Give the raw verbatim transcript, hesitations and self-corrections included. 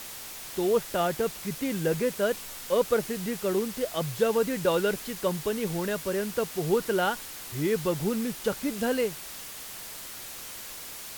तो स्टार्टअप किती लगेचच अप्रसिद्धीकडून ते अब्जावधी डॉलर्सची कंपनी होण्यापर्यंत पोहोचला हे बघून मी चकित झाले.